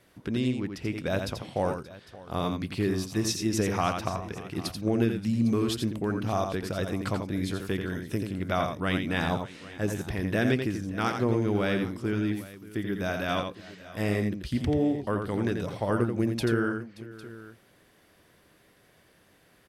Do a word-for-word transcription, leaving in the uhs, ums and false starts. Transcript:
company would take that to heart um, because this is a hot topic. It's one of the most important topics I think companies are figuring, thinking about right now, as the pandemic is not going away. We've clearly figured that out, and people are going to the heart of winter.